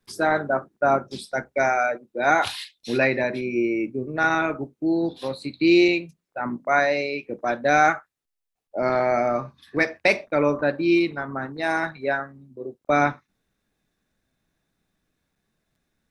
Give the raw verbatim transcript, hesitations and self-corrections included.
daftar pustaka juga, mulai dari jurnal, buku, proceeding, sampai kepada uh, webpack kalau tadi namanya yang berupa